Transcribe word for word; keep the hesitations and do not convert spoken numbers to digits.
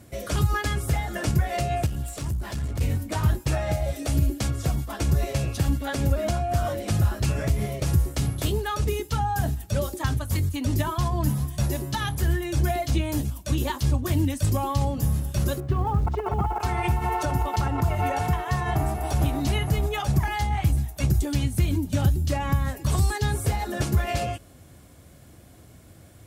Come on and celebrate. Give God praise. Jump and wait, jump and wait. Kingdom people, no time for sitting down. The battle is raging. We have to win this round. But don't you worry. Jump up and wave your hands. He lives in your praise. Victory is in your dance. Come on and celebrate.